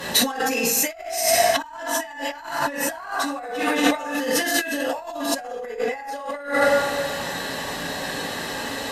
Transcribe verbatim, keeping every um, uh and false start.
twenty-six, Hag Sameach Pesach, to our Jewish brothers and sisters and all who celebrate Passover.